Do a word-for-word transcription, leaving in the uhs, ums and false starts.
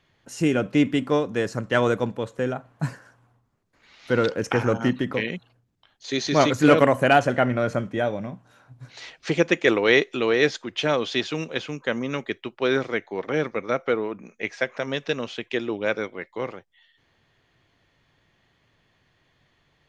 Sí, lo típico de Santiago de Compostela, pero es que es lo Ah, típico. okey. Sí, sí, sí, Bueno, si lo claro. conocerás, el Camino de Santiago, ¿no? Fíjate que lo he lo he escuchado, sí, es un es un camino que tú puedes recorrer, ¿verdad? Pero exactamente no sé qué lugares recorre.